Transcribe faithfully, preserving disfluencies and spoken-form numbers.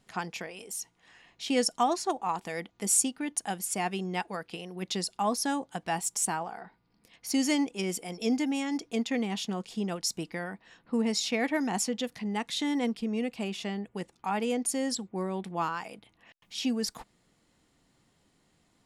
countries. She has also authored The Secrets of Savvy Networking, which is also a bestseller. Susan is an in-demand international keynote speaker who has shared her message of connection and communication with audiences worldwide. She was